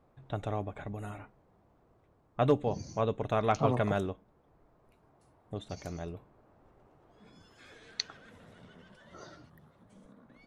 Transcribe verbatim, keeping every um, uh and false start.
Tanta roba, carbonara. A dopo, vado a portare l'acqua al cammello. Dove sta il cammello?